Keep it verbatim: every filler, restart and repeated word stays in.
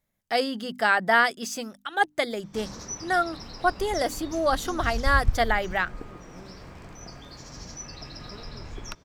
ꯑꯩꯒꯤ ꯀꯥꯗ ꯏꯁꯤꯡ ꯑꯃꯠꯇ ꯂꯩꯇꯦ! ꯅꯪ ꯍꯣꯇꯦꯜ ꯑꯁꯤꯕꯨ ꯑꯁꯨꯝꯍꯥꯏꯅ ꯆꯂꯥꯏꯕ꯭ꯔꯥ?